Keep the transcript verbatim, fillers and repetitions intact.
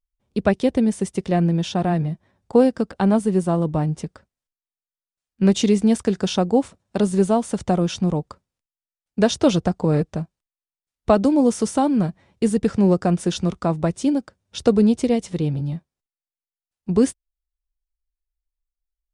И пакетами со стеклянными шарами, кое-как она завязала бантик. Но через несколько шагов развязался второй шнурок. Да что же такое-то? Подумала Сусанна и запихнула концы шнурка в ботинок, чтобы не терять времени. Быстро